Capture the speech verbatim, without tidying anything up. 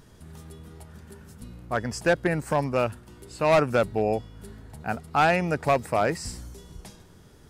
I can step in from the side of that ball and aim the club face